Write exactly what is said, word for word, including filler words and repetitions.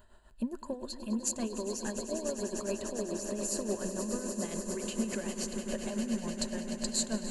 In the court, in the stables, and all over the great halls they saw a number of men richly dressed, but every one turned into stone.